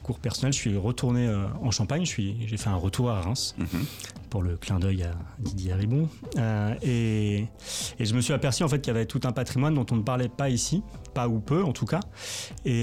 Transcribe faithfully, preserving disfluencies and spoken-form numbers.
parcours personnel, je suis retourné euh, en Champagne, je suis, j'ai fait un retour à Reims mm-hmm. pour le clin d'œil à Didier Ribon. Euh, et, et je me suis aperçu en fait, qu'il y avait tout un patrimoine dont on ne parlait pas ici, pas ou peu en tout cas. Et